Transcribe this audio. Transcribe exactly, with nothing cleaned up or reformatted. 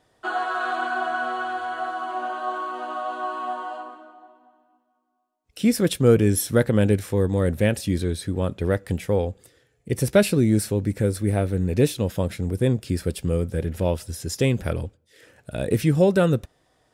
Key switch mode is recommended for more advanced users who want direct control. It's especially useful because we have an additional function within key switch mode that involves the sustain pedal. Uh, if you hold down the